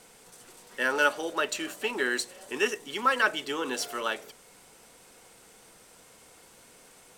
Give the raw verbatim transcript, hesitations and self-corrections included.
And I'm going to hold my two fingers, and this, you might not be doing this for like